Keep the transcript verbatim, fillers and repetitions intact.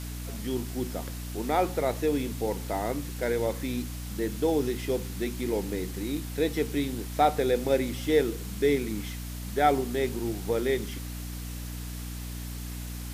Giurcuța. Un alt traseu important, care va fi de douăzeci și opt de kilometri, trece prin satele Mărișel, Beliș, Dealul Negru, Văleni și